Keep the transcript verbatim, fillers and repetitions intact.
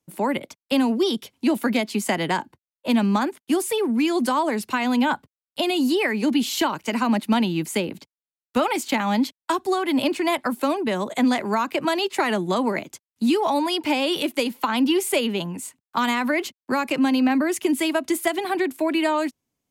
afford it. In a week, you'll forget you set it up. In a month, you'll see real dollars piling up. In a year, you'll be shocked at how much money you've saved. Bonus challenge, upload an internet or phone bill and let Rocket Money try to lower it. You only pay if they find you savings. On average, Rocket Money members can save up to seven hundred forty dollars